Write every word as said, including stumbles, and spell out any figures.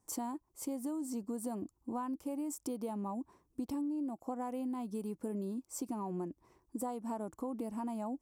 सा सेजौ जिगुजों वानखेड़े स्टेडियामआव बिथांनि नखरारि नायगिरिफोरनि सिगाङावमोन, जाय भारतखौ देरहानायाव